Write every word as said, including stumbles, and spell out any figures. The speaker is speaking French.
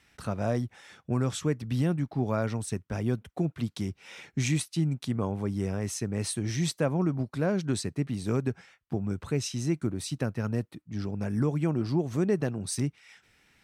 travail. On leur souhaite bien du courage en cette période compliquée. Justine qui m'a envoyé un S M S juste avant le bouclage de cet épisode pour me préciser que le site internet du journal Lorient Le Jour venait d'annoncer